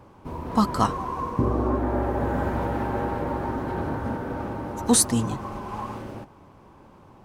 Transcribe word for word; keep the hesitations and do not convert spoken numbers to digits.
Пока. В пустыне.